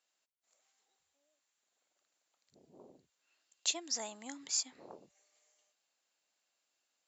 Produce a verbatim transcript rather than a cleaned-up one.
чем займемся